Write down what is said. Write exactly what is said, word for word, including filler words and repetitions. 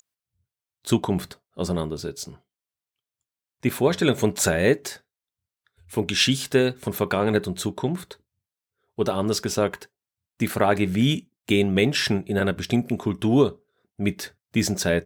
Zukunft auseinandersetzen. Die Vorstellung von Zeit, von Geschichte, von Vergangenheit und Zukunft, oder anders gesagt, die Frage, wie gehen Menschen in einer bestimmten Kultur mit diesen Zeiten